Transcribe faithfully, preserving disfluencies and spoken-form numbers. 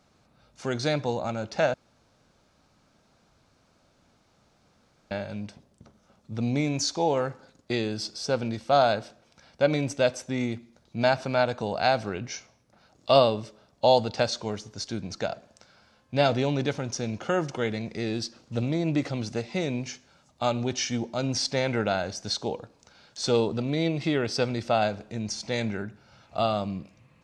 For example, on a test, and the mean score is seventy-five, that means that's the mathematical average of all the test scores that the students got. Now, the only difference in curved grading is the mean becomes the hinge on which you unstandardize the score. So the mean here is seventy-five in standard. Um,